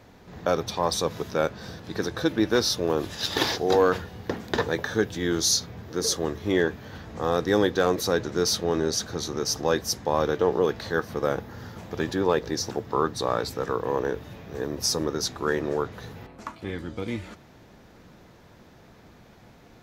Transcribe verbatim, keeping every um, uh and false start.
at a toss-up with that, because it could be this one, or I could use this one here. Uh, the only downside to this one is because of this light spot. I don't really care for that, but I do like these little bird's eyes that are on it and some of this grain work. Okay, everybody,